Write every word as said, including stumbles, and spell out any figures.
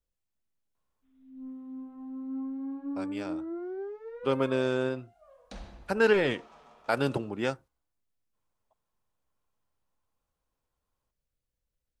아니야. 그러면은 하늘을 나는 동물이야?